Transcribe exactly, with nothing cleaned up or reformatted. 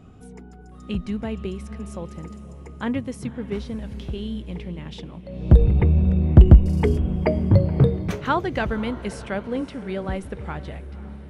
a Dubai-based consultant under the supervision of K E International. How the government is struggling to realize the project.